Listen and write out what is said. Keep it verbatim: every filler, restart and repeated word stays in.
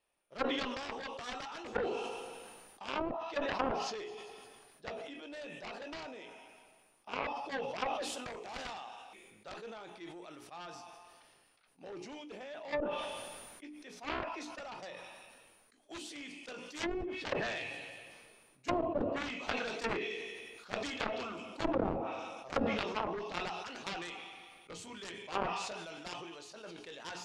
रज़ियल्लाहु ताला अन्हु आपके लिहाज से जब इब्ने दगना ने आपको वापस लौटाया, दगना के वो अल्फाज मौजूद हैं और इत्तिफाक इस तरह है कि उसी तरतीब से है जो तरतीब हज़रत खदीजतुल कुबरा रज़ियल्लाहु ताला अन्हा ने रसूल पाक सल्लल्लाहु अलैहि वसल्लम के लिहाज